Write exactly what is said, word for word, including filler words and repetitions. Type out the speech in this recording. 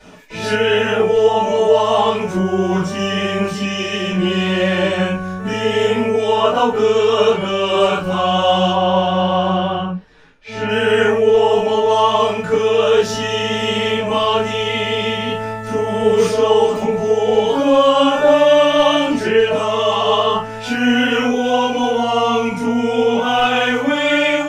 使我望主尽其面，领我到各个他，使我望可喜玛尼，主受痛苦何等之大，使我望主爱为